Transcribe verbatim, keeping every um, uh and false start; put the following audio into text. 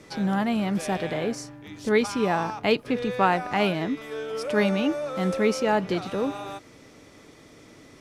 to nine a m Saturdays, three C R eight fifty-five a m, streaming and three C R digital